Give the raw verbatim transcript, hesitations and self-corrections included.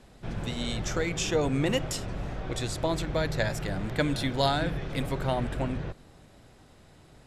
The Trade Show Minute, which is sponsored by Tascam, coming to you live, InfoComm twenty